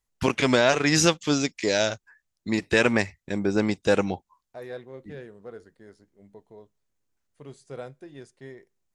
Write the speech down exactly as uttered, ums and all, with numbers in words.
porque me da risa, pues, de que, ah, mi terme en vez de mi termo. Hay algo que ahí me parece que es un poco frustrante y es que